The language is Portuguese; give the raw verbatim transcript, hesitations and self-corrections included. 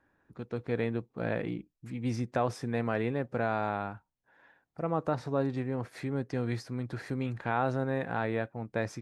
que eu tô querendo é, ir visitar o cinema ali, né, pra, pra matar a saudade de ver um filme. Eu tenho visto muito filme em casa, né, aí acontece